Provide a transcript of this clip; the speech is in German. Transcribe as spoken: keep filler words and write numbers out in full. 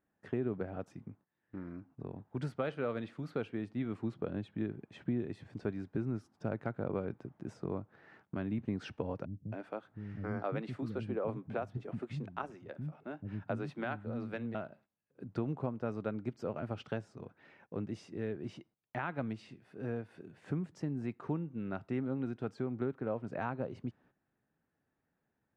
Credo beherzigen. Hm. So. Gutes Beispiel, auch wenn ich Fußball spiele, ich liebe Fußball. Ich spiele, ich spiele, ich finde zwar dieses Business total kacke, aber das ist so mein Lieblingssport einfach. Mhm. Aber wenn ich Fußball spiele auf dem Platz, bin ich auch wirklich ein Assi einfach. Ne? Also ich merke, also wenn mir dumm kommt, also dann gibt es auch einfach Stress so. Und ich, äh, ich ärgere mich äh, fünfzehn Sekunden, nachdem irgendeine Situation blöd gelaufen ist, ärgere ich mich